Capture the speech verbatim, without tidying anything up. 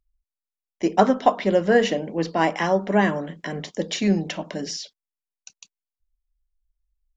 The other popular version was by Al Brown and the Tune Toppers.